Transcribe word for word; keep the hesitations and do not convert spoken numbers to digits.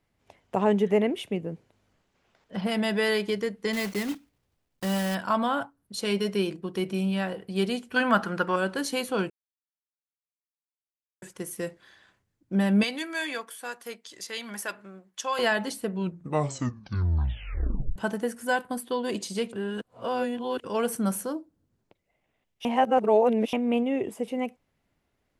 Daha önce denemiş miydin? H M B G'de denedim. Ee, ama şeyde değil, bu dediğin yer, yeri hiç duymadım da bu arada. Şey soracağım, köftesi. Me- Menü mü yoksa tek şey mi? Mesela çoğu yerde işte bu bahsettiğim patates kızartması da oluyor, içecek e, oluyor. Orası nasıl? Hem menü seçenekleri